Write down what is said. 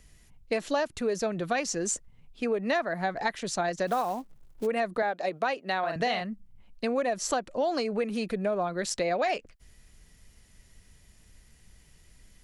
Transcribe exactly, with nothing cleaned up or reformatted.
If left to his own devices, he would never have exercised at all, would have grabbed a bite now and then, and would have slept only when he could no longer stay awake.